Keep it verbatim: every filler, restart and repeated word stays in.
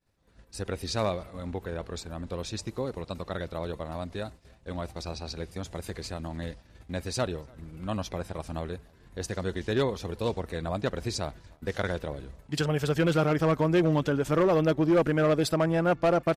Se precisaba un buque de aproximamento logístico e, polo tanto, carga de traballo para Navantia, e unha vez pasadas as eleccións parece que xa non é necesario, non nos parece razonable este cambio de criterio, sobre todo porque Navantia precisa de carga de traballo. Dichas manifestaciones las realizaba Conde en un hotel de Ferrol, a donde acudió a primera hora de esta mañana para